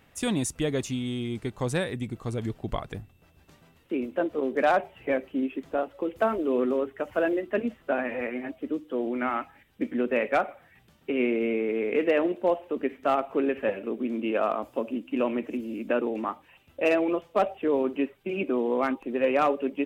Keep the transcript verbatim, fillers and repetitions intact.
E spiegaci che cos'è e di che cosa vi occupate. Sì, intanto grazie a chi ci sta ascoltando. Lo Scaffale Ambientalista è innanzitutto una biblioteca e, ed è un posto che sta a Colleferro, quindi a pochi chilometri da Roma. È uno spazio gestito, anzi direi autogestito,